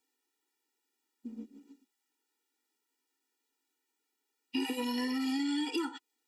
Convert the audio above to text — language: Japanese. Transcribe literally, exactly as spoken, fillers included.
へえ、いや、